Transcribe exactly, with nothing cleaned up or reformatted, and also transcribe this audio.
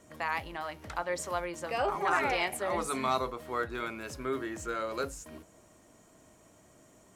that, you know, like other celebrities of non-dancers. I was a model before doing this movie, so let's